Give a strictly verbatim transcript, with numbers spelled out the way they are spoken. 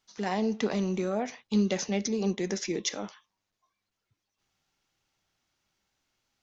planned to endure indefinitely into the future.